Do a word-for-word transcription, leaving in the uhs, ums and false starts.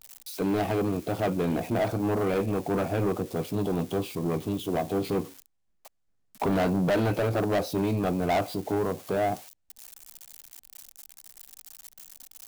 مستنية حاجة من المنتخب، لأن احنا آخر مرة لعبنا كورة حلوة كانت في ألفين وتمنتاشر و ألفين وسبعتاشر. كنا بقالنا تلات أربع سنين ما بنلعبش كورة بتاع